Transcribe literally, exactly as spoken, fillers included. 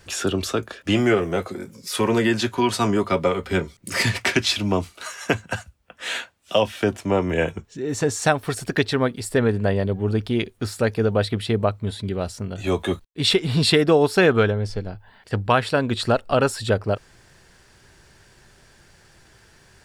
Sarımsak. Bilmiyorum ya. Soruna gelecek olursam yok abi ben öperim. Kaçırmam. Affetmem yani. Sen, sen fırsatı kaçırmak istemediğinden yani buradaki ıslak ya da başka bir şeye bakmıyorsun gibi aslında. Yok yok. Şey, şeyde olsa ya böyle mesela. İşte başlangıçlar, ara sıcaklar.